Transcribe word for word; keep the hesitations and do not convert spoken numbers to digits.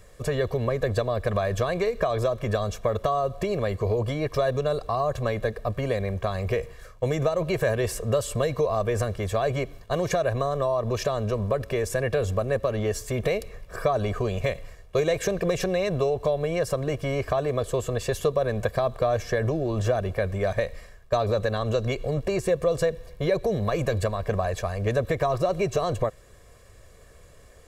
यकम मई तक जमा करवाए जाएंगे। कागजात की जांच पड़ताल तीन मई को होगी। ट्राइब्यूनल आठ मई तक अपीलें निपटाएंगे। उम्मीदवारों की फहरिस्त दस मई को आवेज़ा की जाएगी। अनुशा रहमान और बुशरा अंजुम बट के सेनेटर्स बनने पर ये सीटें खाली हुई हैं। तो इलेक्शन कमीशन ने दो कौमी असम्बली की खाली मखसूस नशिस्तों पर इंतखाब का शेड्यूल जारी कर दिया है। कागजात नामजदगी उनतीस अप्रैल से यकम मई तक जमा करवाए जाएंगे, जबकि कागजात की जाँच